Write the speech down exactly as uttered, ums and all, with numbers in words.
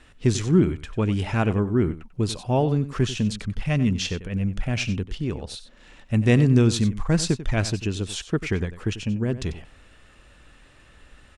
His root, what he had of a root, was all in Christian's companionship and impassioned appeals, and then in those impressive passages of Scripture that Christian read to him.